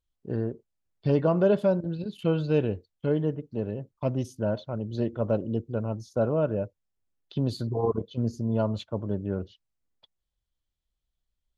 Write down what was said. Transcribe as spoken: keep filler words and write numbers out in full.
E, Peygamber Efendimizin sözleri, söyledikleri hadisler, hani bize kadar iletilen hadisler var ya, kimisi doğru, kimisini yanlış kabul ediyoruz.